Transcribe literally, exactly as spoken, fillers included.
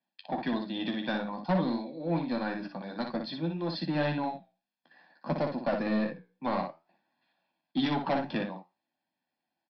故郷にいるみたいなのが多分多いんじゃないですかね。なんか自分の知り合いの方とかで、まあ、医療関係の